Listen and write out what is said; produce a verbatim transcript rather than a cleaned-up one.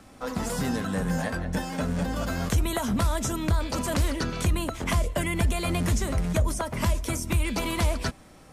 Sinirlerine. Kimi lahmacundan utanır, kimi her önüne gelene gıcık. Ya uzak herkes birbirine.